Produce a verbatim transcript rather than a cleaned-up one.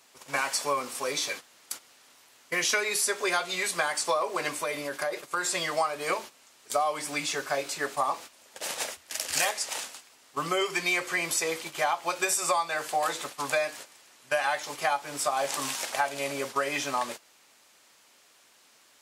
MaxFlow inflation. I'm going to show you simply how to use MaxFlow when inflating your kite. The first thing you want to do is always leash your kite to your pump. Next, remove the neoprene safety cap. What this is on there for is to prevent the actual cap inside from having any abrasion on the